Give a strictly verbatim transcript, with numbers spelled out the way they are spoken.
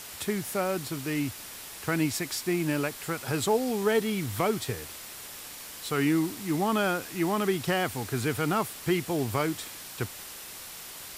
two-thirds of the twenty sixteen electorate has already voted. So you you want to you want to be careful, because if enough people vote to